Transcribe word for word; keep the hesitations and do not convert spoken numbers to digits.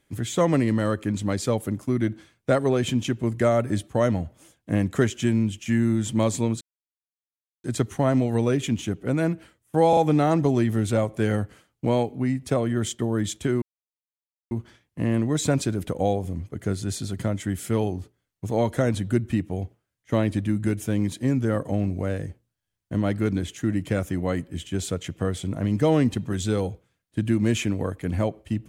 And for so many Americans, myself included, that relationship with God is primal. And Christians, Jews, Muslims, it's a primal relationship. And then for all the non-believers out there, well, we tell your stories too. And we're sensitive to all of them because this is a country filled with all kinds of good people trying to do good things in their own way. And my goodness, Trudy Cathy White is just such a person. I mean, going to Brazil to do mission work and help people